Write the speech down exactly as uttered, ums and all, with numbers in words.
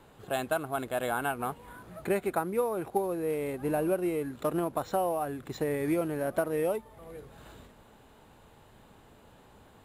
Frente a nos van a querer ganar, ¿no? ¿Crees que cambió el juego de, del Alberdi del torneo pasado al que se vio en la tarde de hoy?